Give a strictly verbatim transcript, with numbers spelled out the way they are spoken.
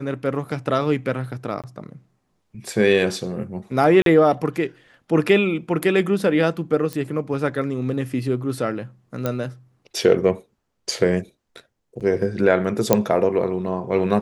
tener perros castrados y perras castradas también. Sí, eso mismo. Nadie le iba, porque, ¿por qué, el- por qué le cruzarías a tu perro si es que no puedes sacar ningún beneficio de cruzarle? ¿Entendés? Cierto. Sí. Porque realmente son caros lo- algunos, algunas